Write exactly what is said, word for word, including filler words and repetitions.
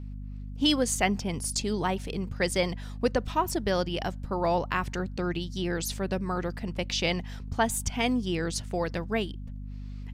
He was sentenced to life in prison with the possibility of parole after thirty years for the murder conviction, plus ten years for the rape.